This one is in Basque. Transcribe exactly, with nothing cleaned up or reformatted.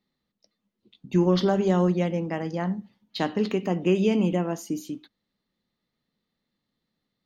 Jugoslavia Ohiaren garaian txapelketa gehien irabazi zituen.